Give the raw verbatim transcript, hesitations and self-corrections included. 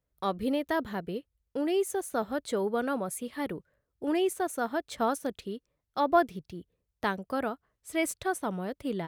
ଅଭିନେତା ଭାବେ ଉଣେଇଶଶହ ଚଉବନ ମସିହାରୁ ଉଣେଇଶଶହ ଛଅଷଠି ଅବଧିଟି ତାଙ୍କର ଶ୍ରେଷ୍ଠ ସମୟ ଥିଲା ।